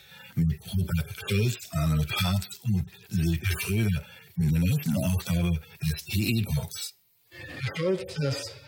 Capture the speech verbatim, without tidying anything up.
mit Rupert Stolz, Arnold Harz und Silke Schröder in der neuesten Ausgabe des P E-Talks. Herr Stolz, das